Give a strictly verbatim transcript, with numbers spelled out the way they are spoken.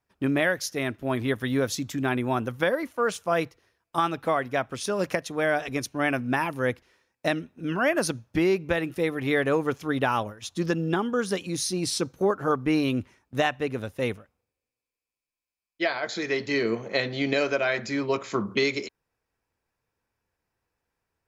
numeric standpoint here for U F C two ninety-one. The very first fight on the card, you got Priscilla Cachoeira against Miranda Maverick. And Miranda's a big betting favorite here at over three dollars. Do the numbers that you see support her being that big of a favorite? Yeah, actually they do. And you know that I do look for big